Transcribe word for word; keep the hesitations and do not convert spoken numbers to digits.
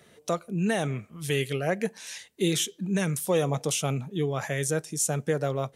nem végleg, és nem folyamatosan jó a helyzet, hiszen például a